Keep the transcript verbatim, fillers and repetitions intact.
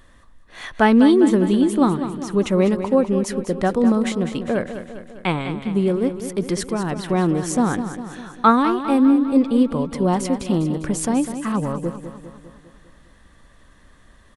By means of these lines, which are in accordance with the double motion of the earth, and the ellipse it describes round the sun, I am enabled to ascertain the precise hour with